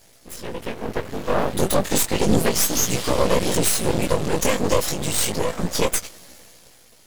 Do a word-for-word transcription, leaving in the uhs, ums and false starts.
D'autant plus que les nouvelles souches du coronavirus venues d'Angleterre ou d'Afrique du Sud inquiètent.